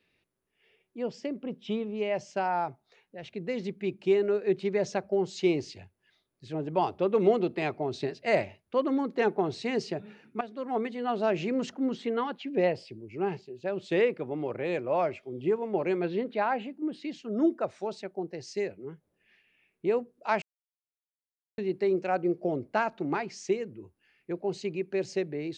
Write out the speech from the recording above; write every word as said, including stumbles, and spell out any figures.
E eu sempre tive essa, acho que desde pequeno eu tive essa consciência. Vocês vão dizer, bom, todo mundo tem a consciência. É, todo mundo tem a consciência, mas normalmente nós agimos como se não a tivéssemos, não é? Eu sei que eu vou morrer, lógico, um dia eu vou morrer, mas a gente age como se isso nunca fosse acontecer, não é? E eu acho que de ter entrado em contato mais cedo, eu consegui perceber isso.